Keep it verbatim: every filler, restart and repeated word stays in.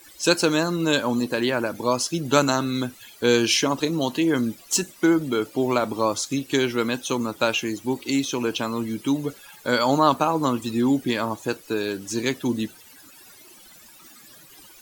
Cette semaine, on est allé à la brasserie Donham. Euh, je suis en train de monter une petite pub pour la brasserie que je vais mettre sur notre page Facebook et sur le channel YouTube. Euh, on en parle dans la vidéo, puis en fait, euh, direct au début.